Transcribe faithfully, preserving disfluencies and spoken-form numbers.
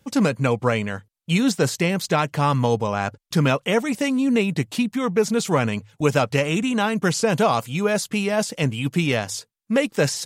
Ultimate no-brainer. Use the Stamps dot com mobile app to mail everything you need to keep your business running with up to eighty-nine percent off U S P S and U P S. Make the